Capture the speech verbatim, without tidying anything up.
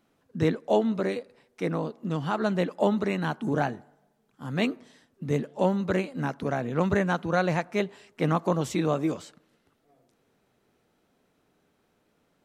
del hombre, que nos, nos hablan del hombre natural. Amén. Del hombre natural. El hombre natural es aquel que no ha conocido a Dios.